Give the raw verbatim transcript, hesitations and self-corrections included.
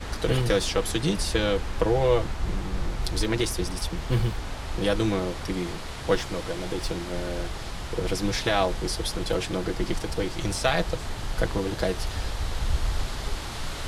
который mm-hmm. хотелось еще обсудить, про взаимодействие с детьми. Mm-hmm. Я думаю, ты очень много над этим э, размышлял, и, собственно, у тебя очень много каких-то твоих инсайтов, как вовлекать